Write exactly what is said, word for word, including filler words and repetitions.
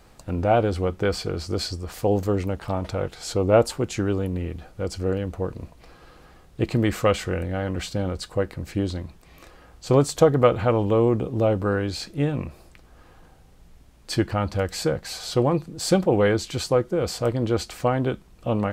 And that is what this is. This is the full version of Contact. So that's what you really need. That's very important. It can be frustrating. I understand it's quite confusing. So let's talk about how to load libraries in to Contact six. So one simple way is just like this. I can just find it on my